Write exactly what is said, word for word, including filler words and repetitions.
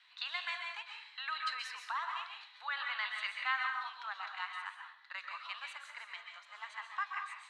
Tranquilamente, Lucho y su padre vuelven al cercado junto a la casa, recogen los excrementos de las alpacas.